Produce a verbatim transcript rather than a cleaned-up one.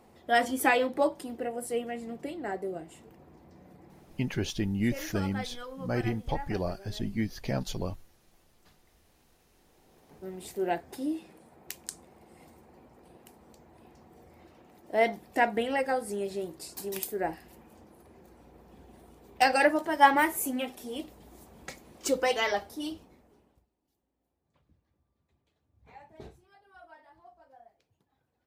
Eu acho que saiu um pouquinho pra vocês, mas não tem nada, eu acho. Interest in youth themes made him popular as a youth counsellor. Vou misturar aqui. É, tá bem legalzinha, gente, de misturar. Agora eu vou pegar a massinha aqui. Deixa eu pegar ela aqui.